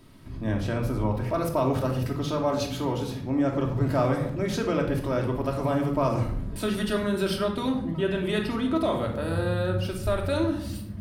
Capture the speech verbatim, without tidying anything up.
Nie wiem, siedemset złotych. Parę spadów takich, tylko trzeba bardziej się przyłożyć, bo mi akurat popękały. No i szyby lepiej wklejać, bo po dachowaniu wypada. Coś wyciągnąć ze szrotu, jeden wieczór i gotowe. Eee, przed startem